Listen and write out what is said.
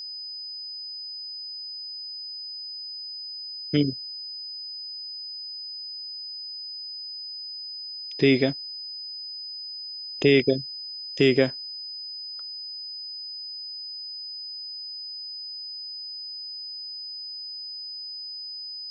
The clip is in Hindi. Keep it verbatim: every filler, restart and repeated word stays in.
हम्म। ठीक है। ठीक है। ठीक है।